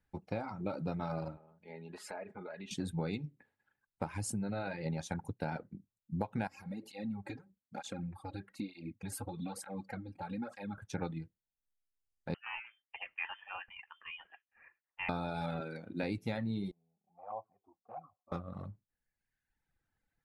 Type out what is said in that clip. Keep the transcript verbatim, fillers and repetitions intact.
وبتاع. لا ده انا يعني لسه عارف ما بقاليش اسبوعين، فحاسس ان انا يعني عشان كنت بقنع حماتي يعني وكده، عشان خطيبتي لسه فاضل لها سنه وتكمل تعليمها، فهي ما كانتش راضيه. آه، لقيت يعني إن هي وافقت وبتاع. آه،